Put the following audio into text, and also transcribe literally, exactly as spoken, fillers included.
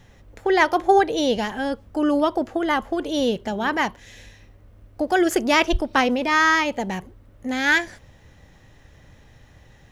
พูดแล้วก็พูดอีกอะเออกูรู้ว่ากูพูดแล้วพูดอีกแต่ว่าแบบกูก็รู้สึกแย่ที่กูไปไม่ได้แต่แบบนะ